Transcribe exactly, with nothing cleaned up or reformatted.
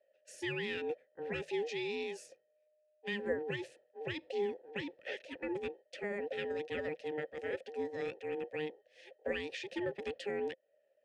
Syrian refugees. They will rape, rape you, rape, I can't remember the term Pamela Geller came up with. I have to Google it during the break. break. She came up with a term that